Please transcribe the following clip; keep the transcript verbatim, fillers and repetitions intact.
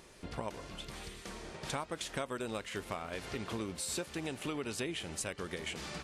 problems. Topics covered in Lecture five include sifting and fluidization segregation,